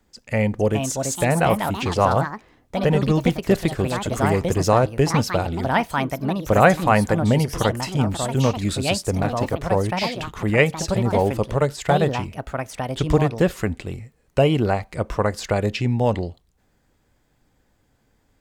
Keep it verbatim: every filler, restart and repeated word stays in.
and what its and what standout, standout features are, are then, then it will be difficult to create the desired business value. But I find that many, but I find that many product teams do not use a systematic approach to create and evolve a product strategy. To put it differently, they lack a product strategy model.